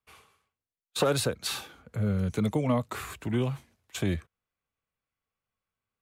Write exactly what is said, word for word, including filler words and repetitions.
så er det sandt. Øh, den er god nok. Du lytter til